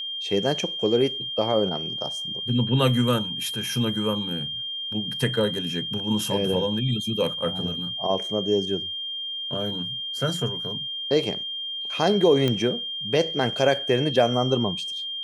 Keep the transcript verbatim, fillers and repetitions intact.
Şeyden çok Polaroid daha önemliydi aslında. Buna, buna güven, işte şuna güvenme. Bu tekrar gelecek. Bu bunu saldı Evet, evet. falan diye yazıyordu ar- Aynen. arkalarına. Altına da yazıyordu. Aynen. Sen sor bakalım. Peki. Hangi oyuncu Batman karakterini canlandırmamıştır?